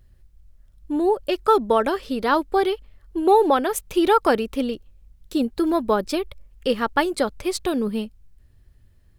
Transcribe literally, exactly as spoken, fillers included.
ମୁଁ ଏକ ବଡ଼ ହୀରା ଉପରେ ମୋ ମନ ସ୍ଥିର କରିଥିଲି, କିନ୍ତୁ ମୋ ବଜେଟ୍ ଏହା ପାଇଁ ଯଥେଷ୍ଟ ନୁହେଁ।